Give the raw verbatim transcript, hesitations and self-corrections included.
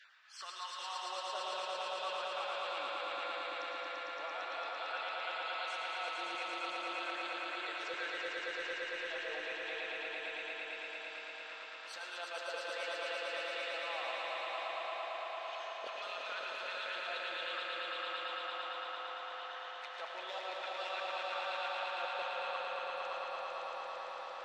صلى الله وسلم وبارك عليه وعلى آله وأصحابه بإحسان سلم تسليما كثيرا. أما بعد فيا عباد الله اتقوا الله تبارك